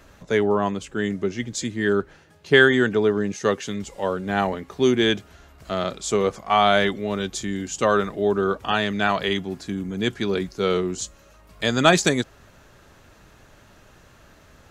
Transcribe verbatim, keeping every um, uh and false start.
they were on the screen, but as you can see here, carrier and delivery instructions are now included. Uh, so if I wanted to start an order, I am now able to manipulate those. And the nice thing is